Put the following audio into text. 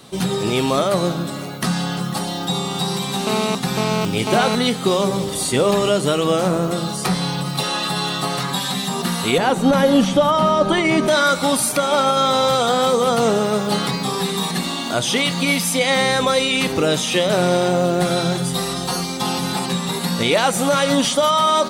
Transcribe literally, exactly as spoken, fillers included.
Немало, не так легко все разорвать. Я знаю, что ты так устала, ошибки все мои прощать. Я знаю, что